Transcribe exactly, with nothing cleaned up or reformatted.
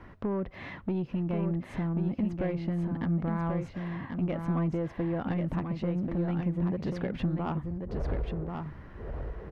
board where you can gain some inspiration some and browse inspiration and, and get browse some ideas for your own packaging. The link is in the description bar.